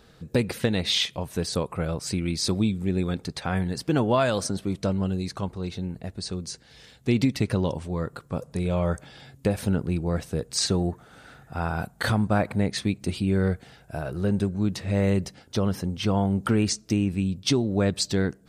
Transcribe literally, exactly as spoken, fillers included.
Big finish of the Socrail series, so we really went to town. It's been a while since we've done one of these compilation episodes. They do take a lot of work, but they are definitely worth it. So uh, come back next week to hear uh, Linda Woodhead, Jonathan Jong, Grace Davey, Joel Webster,